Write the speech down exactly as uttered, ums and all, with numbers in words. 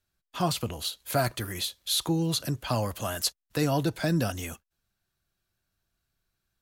Hospitals, factories, schools, and power plants, they all depend on you.